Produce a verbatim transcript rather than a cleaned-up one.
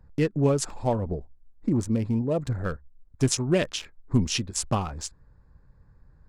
It was horrible. He was making love to her, this wretch whom she despised.